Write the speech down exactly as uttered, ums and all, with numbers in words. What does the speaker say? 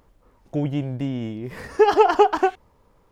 กูยินดี